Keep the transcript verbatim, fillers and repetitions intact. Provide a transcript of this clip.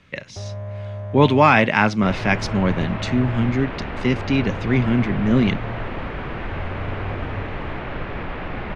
Yes. Worldwide, asthma affects more than two hundred fifty to three hundred million.